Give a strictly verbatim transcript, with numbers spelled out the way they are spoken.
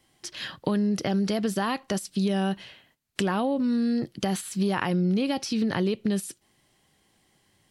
Und ähm, der besagt, dass wir glauben, dass wir einem negativen Erlebnis